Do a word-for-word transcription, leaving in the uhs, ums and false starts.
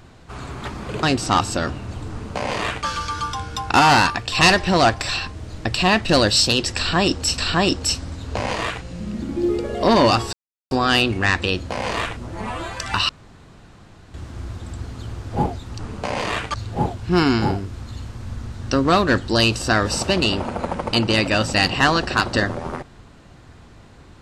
Flying saucer. Ah, a caterpillar. A caterpillar-shaped kite. Kite. Oh, a flying rabbit. Ah. Hmm. The rotor blades are spinning, and there goes that helicopter.